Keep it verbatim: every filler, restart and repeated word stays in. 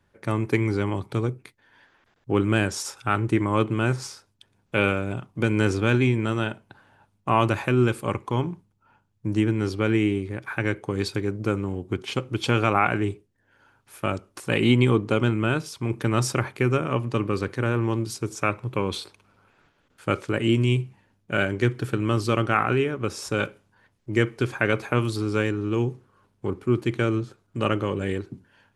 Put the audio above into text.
اكاونتنج زي ما قلت لك، والماس عندي مواد ماس. آه بالنسبة لي ان انا اقعد احل في ارقام، دي بالنسبة لي حاجة كويسة جدا وبتشغل عقلي. فتلاقيني قدام الماس ممكن اسرح كده افضل بذاكرها لمدة ست ساعات متواصلة. فتلاقيني آه، جبت في الماس درجة عالية، بس آه، جبت في حاجات حفظ زي اللو والبروتيكال درجة قليلة.